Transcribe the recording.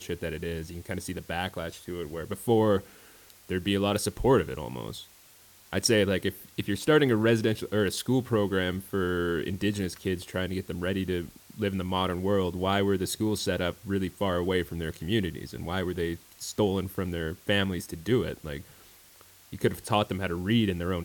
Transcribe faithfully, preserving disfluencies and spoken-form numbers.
shit that it is. You can kind of see the backlash to it, where before there'd be a lot of support of it almost. I'd say, like, if, if you're starting a residential or a school program for Indigenous kids, trying to get them ready to live in the modern world, why were the schools set up really far away from their communities, and why were they stolen from their families to do it? Like, you could have taught them how to read in their own